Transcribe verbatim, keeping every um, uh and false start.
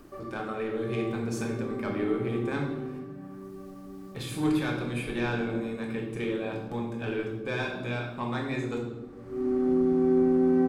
utána lévő héten, de szerintem inkább jövő héten. És furcsáltam is, hogy előnének egy trailer pont előtte, de ha megnézed a